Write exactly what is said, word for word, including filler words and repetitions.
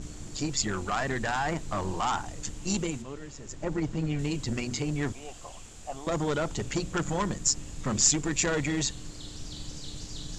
Keeps your ride or die alive. eBay Motors has everything you need to maintain your vehicle and level it up to peak performance. From superchargers